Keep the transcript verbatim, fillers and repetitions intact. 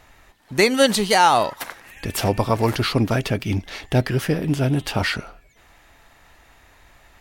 Den wünsche ich auch. Der Zauberer wollte schon weitergehen. Da griff er in seine Tasche.